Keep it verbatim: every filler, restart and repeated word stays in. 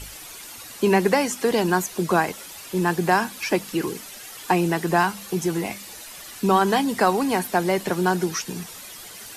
Иногда история нас пугает, иногда шокирует, а иногда удивляет. Но она никого не оставляет равнодушными.